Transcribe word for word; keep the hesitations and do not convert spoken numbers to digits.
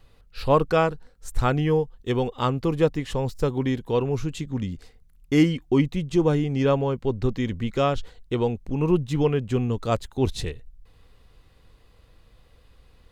সরকার, স্থানীয় এবং আন্তর্জাতিক সংস্থাগুলির কর্মসূচিগুলি এই ঐতিহ্যবাহী নিরাময় পদ্ধতির বিকাশ এবং পুনরুজ্জীবনের জন্য কাজ করছে।